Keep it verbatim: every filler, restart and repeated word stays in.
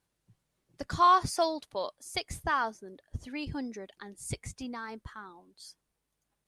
The car sold for six thousand three hundred and sixty-nine pounds.